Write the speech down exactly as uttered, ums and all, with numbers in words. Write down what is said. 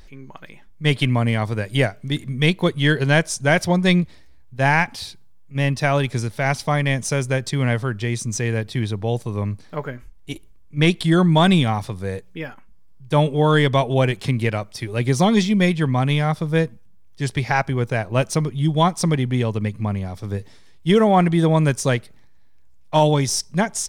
Making money. Making money off of that. Yeah. Make what you're, and that's, that's one thing, that mentality, because the Fast Finance says that too, and I've heard Jason say that too, so both of them. Okay. It, make your money off of it. Yeah. Don't worry about what it can get up to. Like, as long as you made your money off of it, just be happy with that. Let somebody, you want somebody to be able to make money off of it. You don't want to be the one that's like always not